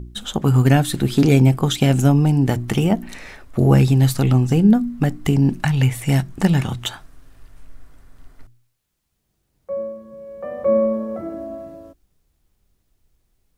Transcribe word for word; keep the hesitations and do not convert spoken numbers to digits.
από ηχογράφηση του χίλια εννιακόσια εβδομήντα τρία που έγινε στο Λονδίνο με την Αλήθεια Ντελαρότσα.